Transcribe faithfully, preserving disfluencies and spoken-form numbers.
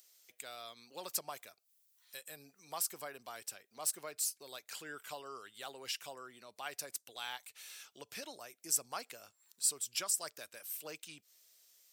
um, well, it's a mica. And muscovite and biotite. Muscovite's the like clear color or yellowish color, you know, biotite's black. Lepidolite is a mica, so it's just like that, that flaky